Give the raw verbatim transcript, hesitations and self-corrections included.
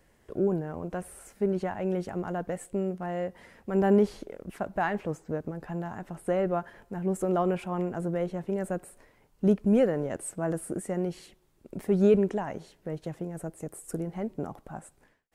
ohne. Und das finde ich ja eigentlich am allerbesten, weil man da nicht beeinflusst wird. Man kann da einfach selber nach Lust und Laune schauen, also welcher Fingersatz liegt mir denn jetzt? Weil das ist ja nicht für jeden gleich, welcher Fingersatz jetzt zu den Händen auch passt.